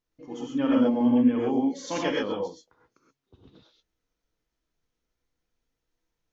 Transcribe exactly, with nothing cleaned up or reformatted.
pour soutenir l'amendement numéro cent quatorze.